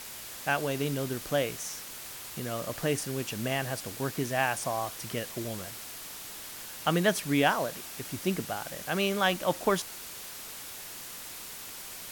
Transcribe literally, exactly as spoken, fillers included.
That way they know their place. You know, a place in which a man has to work his ass off to get a woman. I mean, that's reality if you think about it. I mean, like, of course,